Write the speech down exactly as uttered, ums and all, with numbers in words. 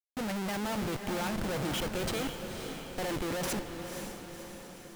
મહિનામાં મૃત્યુઆંક વધી શકે છે, પરંતુ રસી